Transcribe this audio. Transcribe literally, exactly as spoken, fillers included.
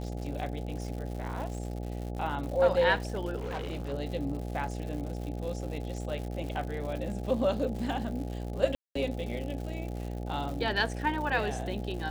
do everything super fast. Um, or oh, they absolutely. have the ability to move faster than most people, so they just like think everyone is below them, literally and figuratively. Um, yeah, that's kind of what yeah. I was thinking of.